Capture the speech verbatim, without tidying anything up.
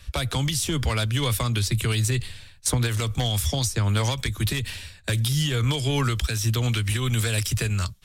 pack ambitieux pour la bio afin de sécuriser son développement en France et en Europe. Écoutez Guy Moreau, le président de Bio Nouvelle-Aquitaine.